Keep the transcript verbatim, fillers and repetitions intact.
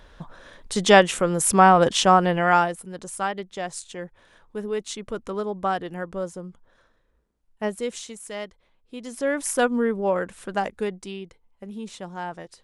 to judge from the smile that shone in her eyes and the decided gesture with which she put the little bud in her bosom, as if she said, "He deserves some reward for that good deed, and he shall have it."